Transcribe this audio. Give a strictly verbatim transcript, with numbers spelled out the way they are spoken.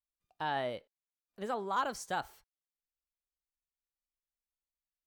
Uh, there's a lot of stuff